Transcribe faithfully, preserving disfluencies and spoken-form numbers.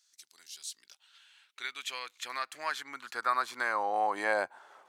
이렇게 보내주셨습니다. 그래도 저 전화 통화하신 분들 대단하시네요. 예.